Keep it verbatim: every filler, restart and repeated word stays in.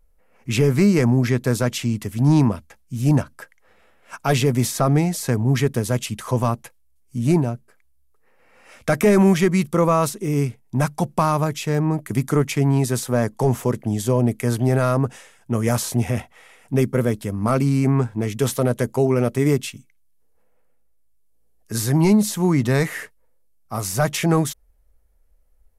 Že vy je můžete začít vnímat jinak a že vy sami se můžete začít chovat jinak. Také může být pro vás i nakopávačem k vykročení ze své komfortní zóny ke změnám, no jasně, nejprve těm malým, než dostanete koule na ty větší. Změň svůj dech a začnou